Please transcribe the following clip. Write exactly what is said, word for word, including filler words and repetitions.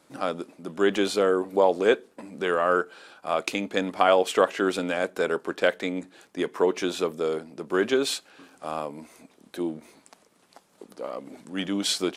Uh, the, the bridges are well lit. There are uh, kingpin pile structures in that that are protecting the approaches of the, the bridges um, to um, reduce the